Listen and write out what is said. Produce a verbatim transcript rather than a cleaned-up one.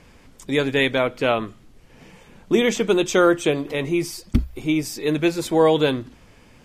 the other day about um, leadership in the church, and, and he's he's in the business world, and